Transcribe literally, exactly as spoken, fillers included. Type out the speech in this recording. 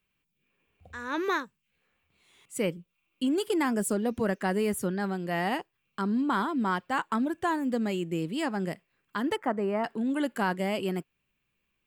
ஆமா. சரி, இன்னைக்கு நாங்க சொல்ல போற கதைய சொன்னவங்க அம்மா மாதா அமிர்தானந்தமயி தேவி அவங்க. அந்த கதைய உங்களுக்காக எனக்கு